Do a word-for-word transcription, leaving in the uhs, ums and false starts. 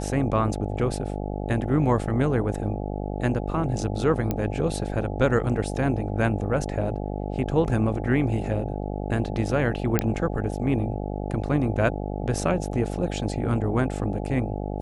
the same bonds with Joseph, and grew more familiar with him. And upon his observing that Joseph had a better understanding than the rest had, he told him of a dream he had, and desired he would interpret its meaning, complaining that, besides the afflictions he underwent from the king,